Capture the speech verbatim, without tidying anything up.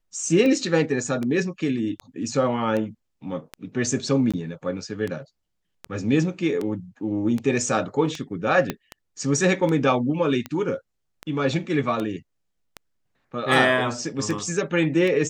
Se ele estiver interessado, mesmo que ele. Isso é uma, uma percepção minha, né? Pode não ser verdade. Mas mesmo que o, o interessado com dificuldade, se você recomendar alguma leitura, imagino que ele vá ler. Fala, Ah, É, você você uhum, precisa aprender